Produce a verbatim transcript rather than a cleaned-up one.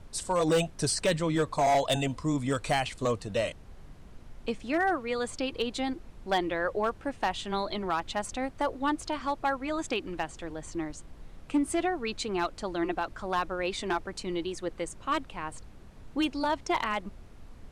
for a link to schedule your call and improve your cash flow today. If you're a real estate agent, lender, or professional in Rochester that wants to help our real estate investor listeners, consider reaching out to learn about collaboration opportunities with this podcast. We'd love to add